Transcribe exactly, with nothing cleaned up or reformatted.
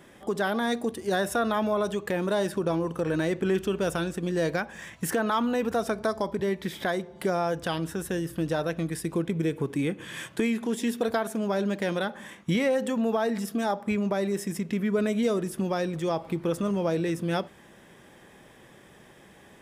आपको जाना है कुछ ऐसा नाम वाला जो कैमरा है, इसको डाउनलोड कर लेना है। ये प्ले स्टोर पे आसानी से मिल जाएगा। इसका नाम नहीं बता सकता, कॉपीराइट स्ट्राइक का चांसेस है इसमें ज़्यादा, क्योंकि सिक्योरिटी ब्रेक होती है। तो ये कुछ इस प्रकार से मोबाइल में कैमरा, ये है जो मोबाइल जिसमें आपकी मोबाइल ये सीसीटीवी बनेगी, और इस मोबाइल जो आपकी पर्सनल मोबाइल है इसमें आप